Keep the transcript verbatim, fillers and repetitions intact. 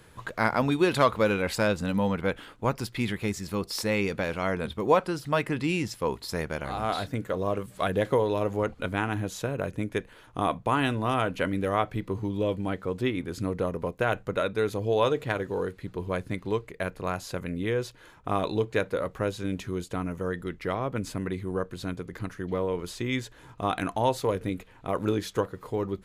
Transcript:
And we will talk about it ourselves in a moment, about what does Peter Casey's vote say about Ireland, but what does Michael D's vote say about Ireland? Uh, I think a lot of, I'd echo a lot of what Ivana has said. I think that uh, by and large, I mean, there are people who love Michael D, there's no doubt about that, but uh, there's a whole other category of people who I think look at the last seven years, uh, looked at the, a president who has done a very good job and somebody who represented the country well overseas, uh, and also I think uh, really struck a chord with